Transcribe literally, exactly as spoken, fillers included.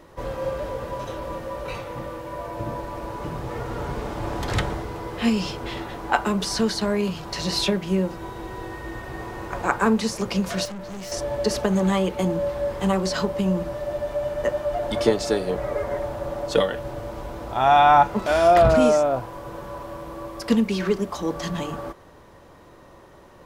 Hi. I I'm so sorry to disturb you. I I'm just looking for some place to spend the night, and, and I was hoping that... You can't stay here. Sorry. Ah. Uh, uh... Please. It's gonna be really cold tonight.